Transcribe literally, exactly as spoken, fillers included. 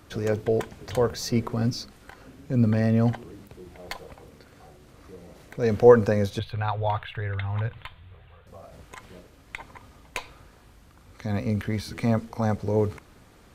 Actually has bolt torque sequence in the manual. The important thing is just to not walk straight around it. Kind of increase the clamp, clamp load.